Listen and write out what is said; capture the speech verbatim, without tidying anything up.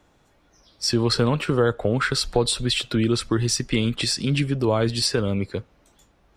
Se você não tiver conchas, pode substituí-las por recipientes individuais de cerâmica.